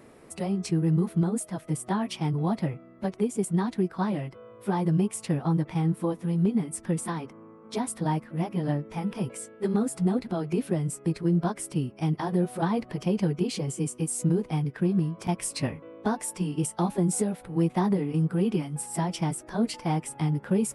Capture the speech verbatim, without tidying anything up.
Strain to remove most of the starch and water, but this is not required. Fry the mixture on the pan for three minutes per side. Just like regular pancakes, the most notable difference between box tea and other fried potato dishes is its smooth and creamy texture. Box tea is often served with other ingredients such as poached eggs and crisp